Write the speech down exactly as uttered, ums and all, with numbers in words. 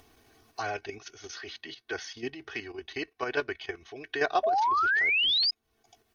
Allerdings ist es richtig, dass hier die Priorität bei der Bekämpfung der Arbeitslosigkeit liegt.